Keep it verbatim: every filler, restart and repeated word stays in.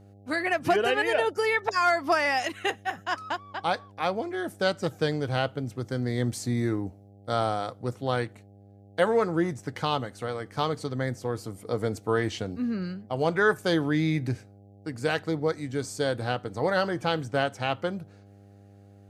We're gonna put Good them idea. in the nuclear power plant. I I wonder if that's a thing that happens within the M C U. Uh, with like, everyone reads the comics, right? Like comics are the main source of, of inspiration. Mm-hmm. I wonder if they read exactly what you just said happens. I wonder how many times that's happened.